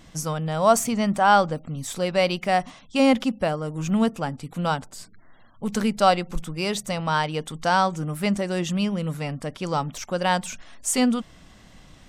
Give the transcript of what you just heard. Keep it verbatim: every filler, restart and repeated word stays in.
zona ocidental da Península Ibérica e em arquipélagos no Atlântico Norte. O território português tem uma área total de noventa e dois mil e noventa quilómetros quadrados, sendo